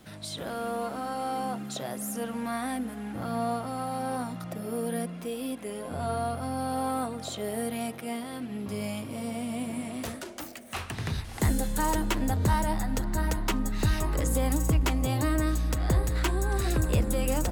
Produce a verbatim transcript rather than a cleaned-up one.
Жазырмаймын ақ турат дейді ал жүрегімде. Әнді қара, әнді қара, әнді қара, көздерің сүйгенде ғана ертегі